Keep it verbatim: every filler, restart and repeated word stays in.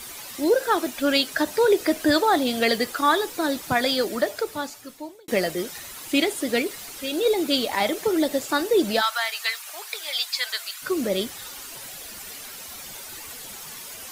ஊர்காவற்றுறை கத்தோலிக்க தேவாலயங்களது காலத்தால் பழைய உடக்கு பாஸ்கு பொம்மைகளது சிரசுகள் தென்னிலங்கை அரும்பொருளக சந்தை வியாபாரிகள் கூட்டியள்ளி சென்று விற்கும் வரை